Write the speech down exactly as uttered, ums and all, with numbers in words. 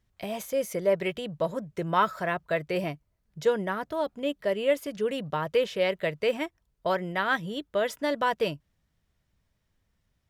ऐसे सेलिब्रिटी बहुत दिमाग खराब करते हैं जो ना तो अपने करियर से जुड़ी बातें शेयर करते हैं और ना ही पर्सनल बातें।